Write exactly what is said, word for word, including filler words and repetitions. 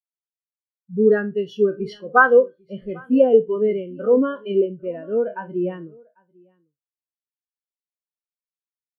Durante su episcopado ejercía el poder en Roma el emperador Adriano.